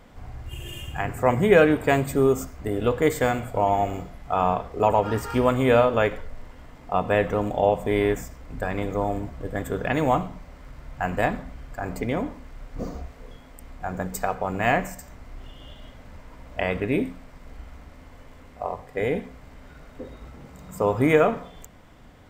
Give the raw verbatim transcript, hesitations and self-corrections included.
and from here you can choose the location from a uh, lot of lists given here, like a bedroom, office, dining room. You can choose anyone and then continue, and then tap on next, agree. Okay, so here